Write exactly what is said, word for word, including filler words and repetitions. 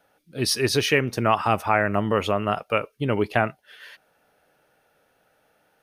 it's it's a shame to not have higher numbers on that, but you know we can't